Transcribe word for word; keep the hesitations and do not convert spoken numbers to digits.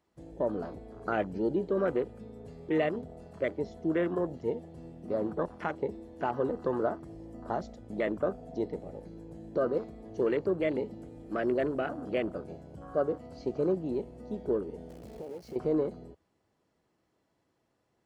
কম লাগে। আর যদি তোমাদের প্ল্যান প্যাকেজ ট্যুরের মধ্যে গ্যাংটক থাকে তাহলে তোমরা ফার্স্ট গ্যাংটক যেতে পারো। তবে চলে তো গেলে মানগান বা গ্যাংটকে, তবে সেখানে গিয়ে কি করবে? তবে সেখানে